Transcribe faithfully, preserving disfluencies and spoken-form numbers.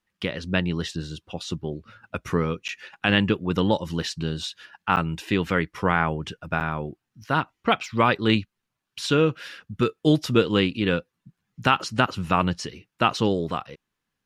get as many listeners as possible approach and end up with a lot of listeners and feel very proud about that, perhaps rightly so. But ultimately, you know, that's that's vanity. That's all that is.